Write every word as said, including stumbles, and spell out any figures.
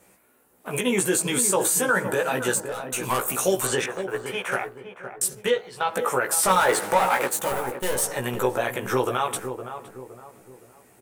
I'm going to use this new self-centering bit I just to mark the whole position of the T-track. This bit is not the correct size, but I can start it with this and then go back and drill them out.